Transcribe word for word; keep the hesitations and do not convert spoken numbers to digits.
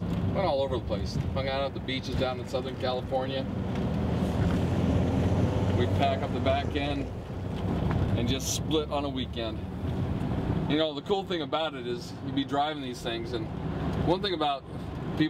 Went all over the place. Hung out at the beaches down in Southern California. We'd pack up the back end and just split on a weekend. You know, the cool thing about it is you'd be driving these things, and one thing about people